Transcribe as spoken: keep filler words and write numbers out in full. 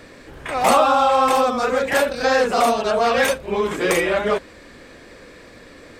Ah, moi, je quel trésor d'avoir épousé un